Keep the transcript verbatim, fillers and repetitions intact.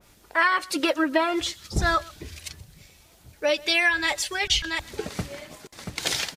I have to get revenge, so right there on that switch, on that